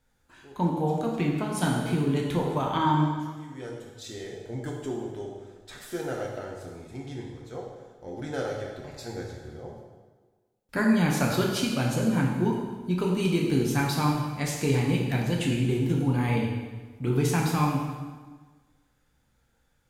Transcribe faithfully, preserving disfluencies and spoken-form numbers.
공고 cấp phát triển thiểu lệ thuộc vào 암. 위한 조치에 본격적으로 또 착수해 나갈 가능성이 생기는 거죠. 어, 우리나라 기업도 마찬가지고요. Các nhà sản xuất chip bán dẫn Hàn Quốc như công ty điện tử Samsung, ét ca Hynix đang rất chú ý đến thương vụ này. Đối với Samsung,